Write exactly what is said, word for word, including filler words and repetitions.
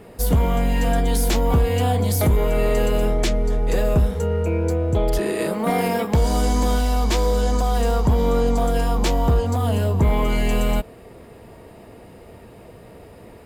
Свой, я не свой, я не свой, yeah. Ты моя боль, моя боль, моя боль, моя боль, моя боль, yeah.